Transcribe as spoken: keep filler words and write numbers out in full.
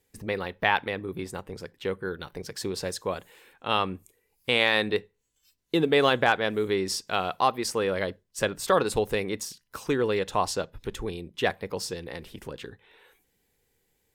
the mainline Batman movies, not things like the Joker, not things like Suicide Squad. Um, and in the mainline Batman movies, uh, obviously, like I said at the start of this whole thing, it's clearly a toss-up between Jack Nicholson and Heath Ledger.